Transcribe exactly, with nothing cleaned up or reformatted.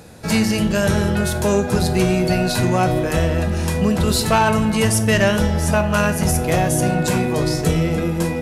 Desenganos, poucos vivem sua fé. Muitos falam de esperança, mas esquecem de você.